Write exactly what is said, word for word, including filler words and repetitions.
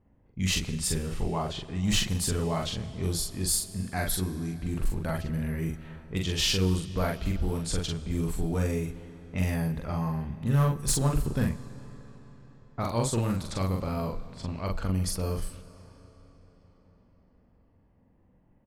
you should consider for watching. You should consider watching. It was it's an absolutely beautiful documentary. It just shows black people in such a beautiful way, and um, you know, it's a wonderful thing. I also wanted to talk about some upcoming stuff.